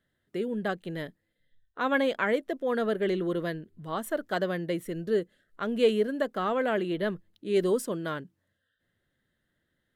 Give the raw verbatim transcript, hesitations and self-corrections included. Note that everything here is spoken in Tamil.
உண்டாக்கின. அவனை அழைத்து போனவர்களில் ஒருவன் வாசற் கதவண்டை சென்று அங்கே இருந்த காவலாளியிடம் ஏதோ சொன்னான்.